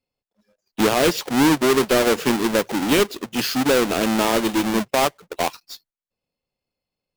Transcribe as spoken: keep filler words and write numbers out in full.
Die High School wurde daraufhin evakuiert und die Schüler in einen nahegelegenen Park gebracht.